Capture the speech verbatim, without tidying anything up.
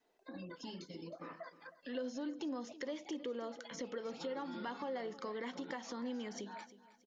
Los últimos tres títulos se produjeron bajo la discográfica Sony Music.